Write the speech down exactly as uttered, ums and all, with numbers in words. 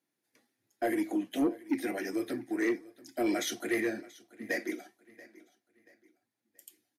Agricultor i treballador temporer en la sucrera d'Épila.